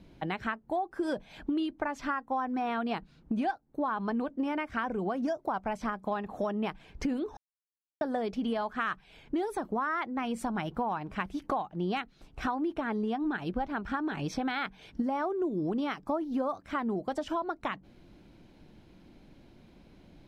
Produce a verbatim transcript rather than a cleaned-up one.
นะคะก็คือมีประชากรแมวเนี่ยเยอะกว่ามนุษย์เนี่ยนะคะหรือว่าเยอะกว่าประชากรคนเนี่ยถึงกันเลยทีเดียวค่ะเนื่องจากว่าในสมัยก่อนค่ะที่เกาะนี้เขามีการเลี้ยงไหมเพื่อทำผ้าไหมใช่ไหมแล้วหนูเนี่ยก็เยอะค่ะหนูก็จะชอบมากัด